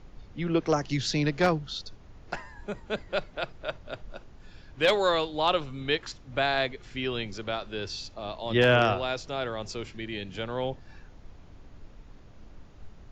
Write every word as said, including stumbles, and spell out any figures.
You look like you've seen a ghost. There were a lot of mixed bag feelings about this uh, on yeah. Twitter last night or on social media in general.